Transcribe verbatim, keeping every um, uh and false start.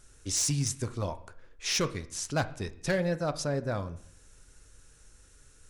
He seized the clock, shook it, slapped it, turned it upside down.